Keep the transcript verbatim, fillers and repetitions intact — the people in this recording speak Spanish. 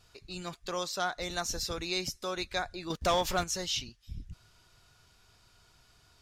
Inostroza en la asesoría histórica y Gustavo Franceschi.